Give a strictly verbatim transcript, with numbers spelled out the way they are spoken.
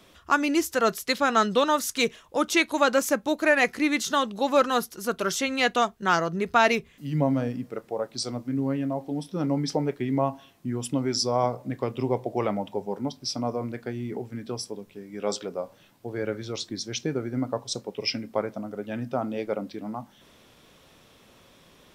А министерот Стефан Андоновски очекува да се покрене кривична одговорност за трошењето народни пари. Имаме и препораки за надминување на околности, но мислам дека има и основи за некоја друга поголема одговорност и се надам дека и обвинителството ќе ги разгледа овие ревизорски извештаи да видиме како се потрошени парите на граѓаните, а не е гарантирана